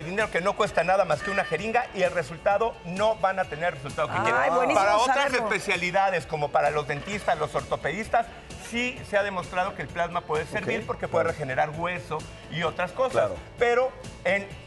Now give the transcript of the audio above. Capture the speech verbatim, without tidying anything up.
dinero que no cuesta nada más que una jeringa y el resultado no van a tener el resultado que quieren. Para otras saberlo. especialidades, como para los dentistas, los ortopedistas, sí se ha demostrado que el plasma puede servir okay. porque puede regenerar hueso y otras cosas. Claro. Pero en